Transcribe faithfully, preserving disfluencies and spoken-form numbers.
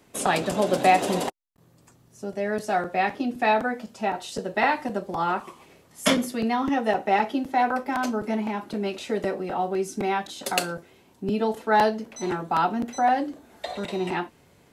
side to hold the backing. So there's our backing fabric attached to the back of the block. Since we now have that backing fabric on, we're going to have to make sure that we always match our needle thread and our bobbin thread. We're going to have